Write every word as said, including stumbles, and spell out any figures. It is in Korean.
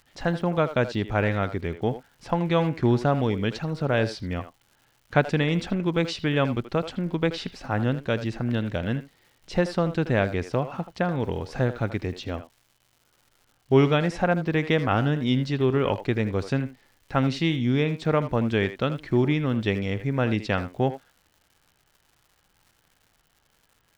찬송가까지 발행하게 되고 성경 교사 모임을 창설하였으며 같은 해인 천구백십일 년부터 천구백십사 년까지 삼 년간은 체스헌트 대학에서 학장으로 사역하게 되지요. 몰간이 사람들에게 많은 인지도를 얻게 된 것은 당시 유행처럼 번져있던 교리 논쟁에 휘말리지 않고